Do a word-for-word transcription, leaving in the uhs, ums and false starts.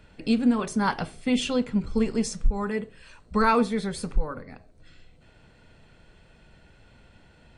Even though it's not officially completely supported, browsers are supporting it.